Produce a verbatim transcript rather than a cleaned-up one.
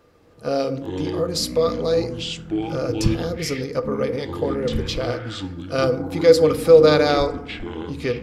Um, the artist spotlight uh, tab is in the upper right hand corner of the chat. Um, if you guys want to fill that out, you could